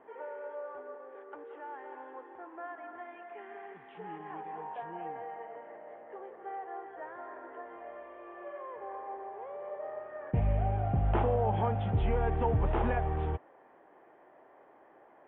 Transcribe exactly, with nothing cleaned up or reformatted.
I'm trying, will somebody make us try about it? Can we settle down, please? Four hundred years overslept.